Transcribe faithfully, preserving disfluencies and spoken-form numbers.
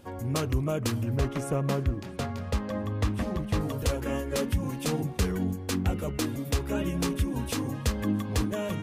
Madu madu limekisa madu. Chuchu takanga chuchu. Akabubu mokali mu chuchu.